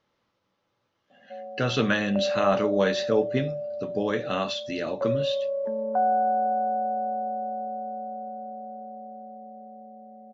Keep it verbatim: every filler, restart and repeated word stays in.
Does a man's heart always help him? The boy asked the alchemist.